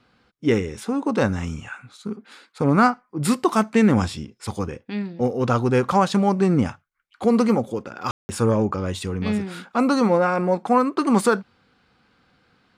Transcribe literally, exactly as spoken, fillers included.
いやいや、そういうことやないんや。そ、そのな、ずっと買ってんねんわし、そこで。うん、お、お宅で買わしてもうてんねや。この時もこうだ。あ、それはお伺いしております。うん、あの時もな、もうこの時もそうやって、